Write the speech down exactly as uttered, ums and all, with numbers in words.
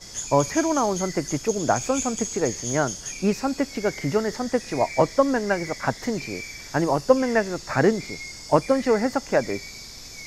어, 새로 나온 선택지, 조금 낯선 선택지가 있으면 이 선택지가 기존의 선택지와 어떤 맥락에서 같은지, 아니면 어떤 맥락에서 다른지, 어떤 식으로 해석해야 될지,